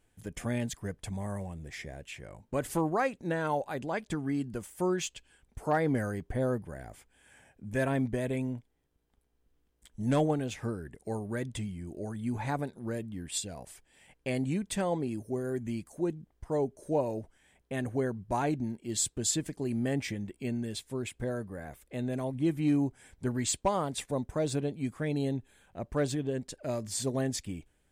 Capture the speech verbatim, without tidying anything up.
the transcript tomorrow on the Shat Show. But for right now, I'd like to read the first primary paragraph that I'm betting no one has heard or read to you, or you haven't read yourself. And you tell me where the quid pro quo and where Biden is specifically mentioned in this first paragraph. And then I'll give you the response from President Ukrainian uh, President uh, Zelensky.